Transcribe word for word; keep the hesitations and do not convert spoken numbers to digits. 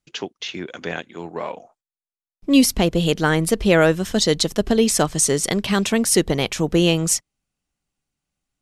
talk to you about your role. Newspaper headlines appear over footage of the police officers encountering supernatural beings.